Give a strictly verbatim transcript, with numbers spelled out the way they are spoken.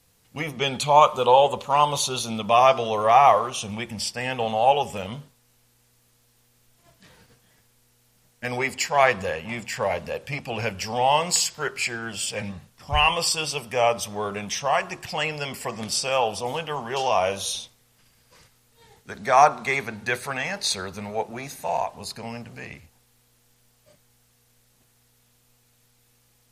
We've been taught that all the promises in the Bible are ours and we can stand on all of them. And we've tried that. You've tried that. People have drawn scriptures and promises of God's word and tried to claim them for themselves, only to realize that God gave a different answer than what we thought was going to be.